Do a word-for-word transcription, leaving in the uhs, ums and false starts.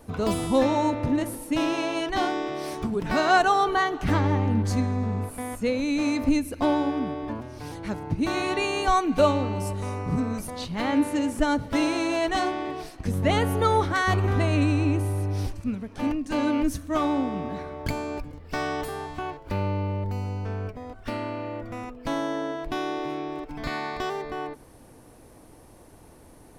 The hopeless sinner who would hurt all mankind to save his own. Have pity on those whose chances are thinner, 'cause there's no hiding place from the kingdom's throne.